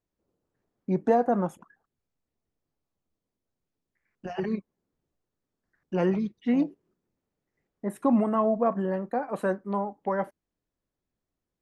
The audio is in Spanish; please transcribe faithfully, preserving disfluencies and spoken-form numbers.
Y plátanos, la, li- la lichi es como una uva blanca, o sea, no, por afuera